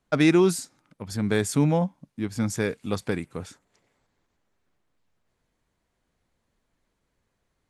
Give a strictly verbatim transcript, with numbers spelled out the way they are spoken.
Virus, opción B, Sumo y opción C, Los Pericos.